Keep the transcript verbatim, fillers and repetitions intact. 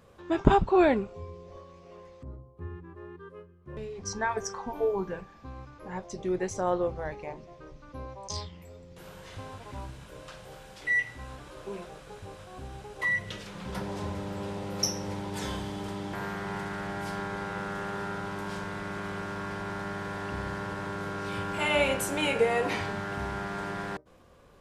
My popcorn! Wait, now it's cold. I have to do this all over again. Hey, it's me again.